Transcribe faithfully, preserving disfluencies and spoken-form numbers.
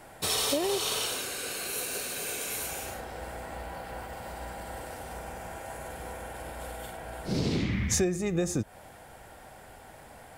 Susie, this is